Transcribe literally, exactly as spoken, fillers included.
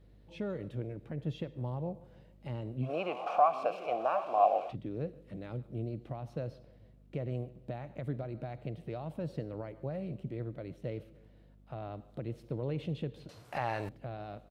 into an apprenticeship model, and you needed process in that model to do it, and now you need process getting back everybody back into the office in the right way and keeping everybody safe. Uh, but it's the relationships and uh,